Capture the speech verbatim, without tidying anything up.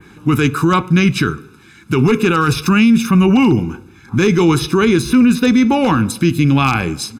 with a corrupt nature. The wicked are estranged from the womb. They go astray as soon as they be born, speaking lies.